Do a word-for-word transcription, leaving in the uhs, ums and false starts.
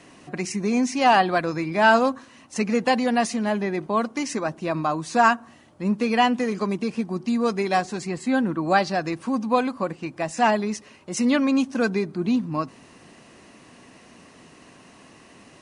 Presidencia, Álvaro Delgado, Secretario Nacional de Deportes, Sebastián Bauzá, integrante del Comité Ejecutivo de la Asociación Uruguaya de Fútbol, Jorge Casales, el señor Ministro de Turismo,